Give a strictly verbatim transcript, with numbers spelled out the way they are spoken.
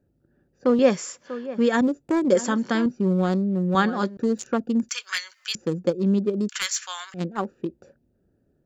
So yes, we understand that sometimes you want one or two striking statement pieces that immediately transform an outfit.